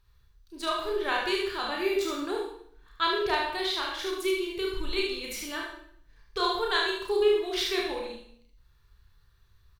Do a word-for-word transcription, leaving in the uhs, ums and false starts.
যখন রাতের খাবারের জন্য আমি টাটকা শাকসবজি কিনতে ভুলে গিয়েছিলাম তখন আমি খুবই মুষড়ে পড়ি।